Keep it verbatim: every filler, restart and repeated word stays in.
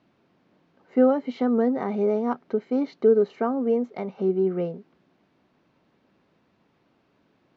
Fewer fishermen are heading out to fish due to strong winds and heavy rain.